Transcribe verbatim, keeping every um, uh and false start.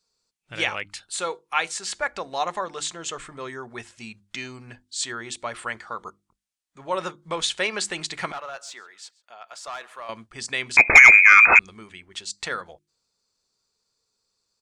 that yeah. I liked. So I suspect a lot of our listeners are familiar with the Dune series by Frank Herbert. One of the most famous things to come out of that series, uh, aside from his name is in the movie, which is terrible.